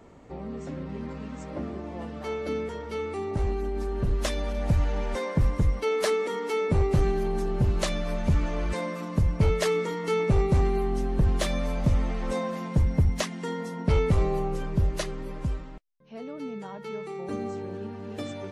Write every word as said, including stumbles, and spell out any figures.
phone is ringing, please call the call back. Hello Ninad, your phone is ringing, please